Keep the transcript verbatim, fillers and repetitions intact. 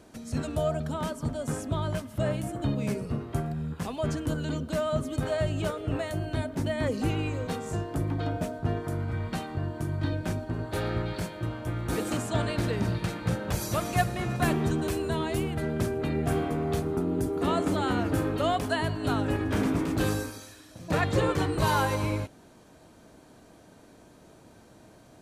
See the motor cars with a smiling face at the wheel. I'm watching the little girls with their young men at their heels. It's a sunny day, but get me back to the night, 'cause I love that night. Back to the night.